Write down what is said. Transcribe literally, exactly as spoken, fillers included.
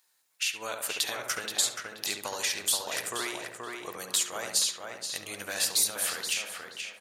She worked for temperance, the abolition of slavery, women's rights, and universal suffrage.